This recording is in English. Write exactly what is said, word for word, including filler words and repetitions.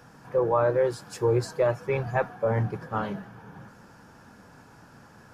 After Weyler's choice, Katharine Hepburn declined.